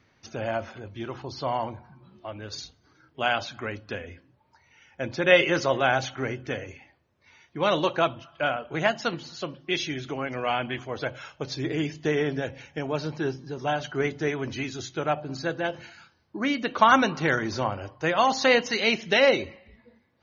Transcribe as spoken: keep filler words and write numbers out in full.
To have a beautiful song on this last great day. And today is a last great day. You want to look up, uh, we had some, some issues going around before, saying, what's the eighth day? And the, it wasn't the, the last great day when Jesus stood up and said that. Read the commentaries on it. They all say it's the eighth day.